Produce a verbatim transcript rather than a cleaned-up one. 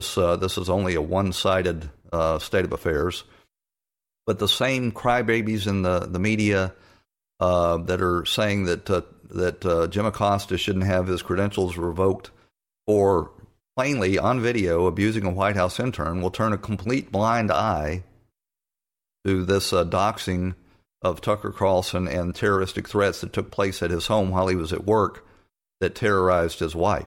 Uh, this is only a one-sided uh, state of affairs. But the same crybabies in the, the media uh, that are saying that uh, that uh, Jim Acosta shouldn't have his credentials revoked for plainly on video abusing a White House intern will turn a complete blind eye to this uh, doxing of Tucker Carlson and terroristic threats that took place at his home while he was at work that terrorized his wife.